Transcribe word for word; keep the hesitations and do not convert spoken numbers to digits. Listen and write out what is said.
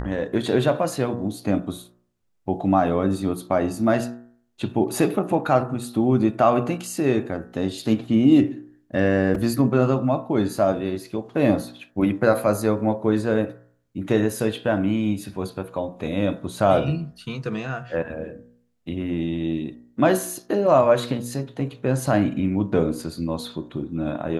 É, eu, já- eu já passei alguns tempos um pouco maiores em outros países, mas, tipo, sempre foi focado com estudo e tal, e tem que ser, cara. A gente tem que ir é, vislumbrando alguma coisa, sabe? É isso que eu penso. Tipo, ir para fazer alguma coisa interessante para mim, se fosse para ficar um tempo, sabe? Sim, sim, também acho. E... Mas, sei lá, eu acho que a gente sempre tem que pensar em, em mudanças no nosso futuro, né? Aí